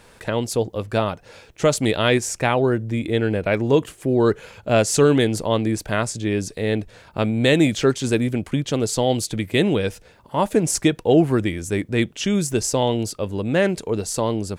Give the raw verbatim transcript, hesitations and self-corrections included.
counsel of God. Trust me, I scoured the internet. I looked for uh, sermons on these passages, and uh, many churches that even preach on the Psalms to begin with often skip over these. They they choose the songs of lament or the songs of